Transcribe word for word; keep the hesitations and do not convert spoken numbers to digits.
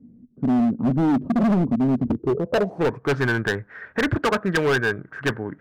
그런 아주 처절한 과정에서부터 카타르시스가 느껴지는데 해리포터 같은 경우에는 그게 뭐